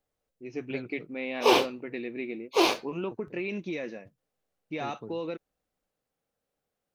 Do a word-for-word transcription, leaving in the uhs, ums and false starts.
जैसे ब्लिंकिट में या अमेज़न पे डिलीवरी के लिए, उन लोग को ट्रेन किया जाए कि आपको अगर